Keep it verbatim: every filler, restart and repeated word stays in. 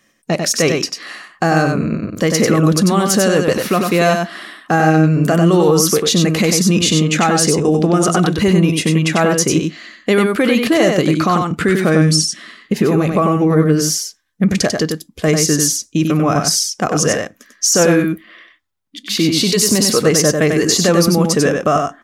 X date. Um, they take longer to monitor, they're a bit fluffier um, than laws, which in the case of nutrient neutrality, or the ones that underpin nutrient neutrality, they were pretty clear that you can't improve homes if it will make vulnerable rivers in protected places even worse. That was it. So she, she dismissed what they said, basically. There was more to it, but